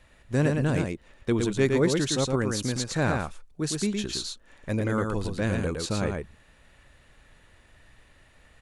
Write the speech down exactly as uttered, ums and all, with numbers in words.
Then at night, there was a big oyster supper in Smith's Calf, with speeches, and the Mariposa Band outside.